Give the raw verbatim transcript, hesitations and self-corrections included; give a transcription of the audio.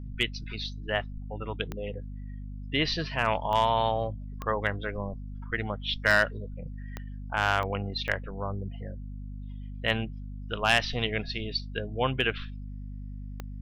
bits and pieces of that a little bit later. This is how all the programs are going to pretty much start looking uh, when you start to run them here. Then the last thing you're going to see is the one bit of